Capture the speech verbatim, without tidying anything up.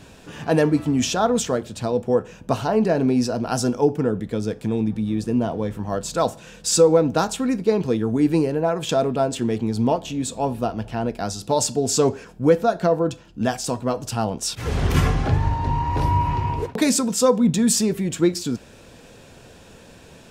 And then we can use Shadow Strike to teleport behind enemies um, as an opener, because it can only be used in that way from hard stealth. So um, that's really the gameplay. You're weaving in and out of Shadow Dance, you're making as much use of that mechanic as is possible. So with that covered, let's talk about the talents. Okay, so with Sub, we do see a few tweaks to